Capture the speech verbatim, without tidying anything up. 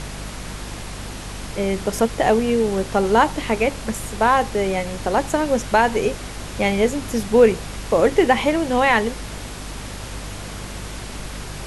اتبسطت قوي وطلعت حاجات، بس بعد يعني طلعت سمك بس بعد ايه، يعني لازم تصبري. فقلت ده حلو ان هو يعلمك.